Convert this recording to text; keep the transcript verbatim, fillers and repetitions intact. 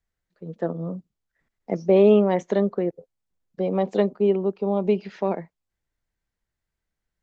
Então, é bem mais tranquilo, bem mais tranquilo do que uma Big Four.